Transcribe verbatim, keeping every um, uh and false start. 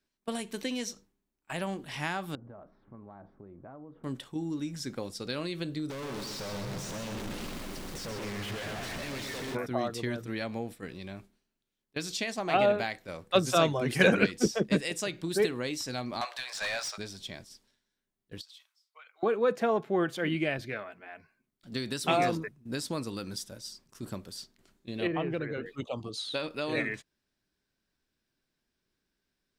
But like the thing is, I don't have a dust from last league. That was from two leagues ago, so they don't even do those. So it's lame. So weird. Anyway, three, tier three. I'm over it. You know. There's a chance I might uh, get it back though. It's like, like boosted it. rates. It, it's like boosted rates, and I'm I'm doing Zaya, so there's a chance. There's a chance. What what teleports are you guys going, man? Dude, this one's um, a, this one's a litmus test. Clue Compass. You know, I'm gonna really. go Clue Compass. That, that one,